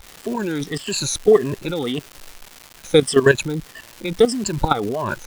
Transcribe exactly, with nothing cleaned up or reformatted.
Foreigners, it's just a sport in Italy, said Sir Richmond. It doesn't imply want.